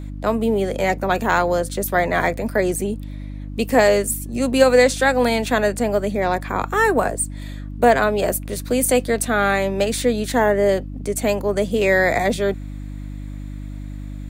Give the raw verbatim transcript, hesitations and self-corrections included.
Don't be me acting like how I was just right now, acting crazy. Because you'll be over there struggling, trying to tangle the hair like how I was. But, um, yes, just please take your time. Make sure you try to detangle the hair as you're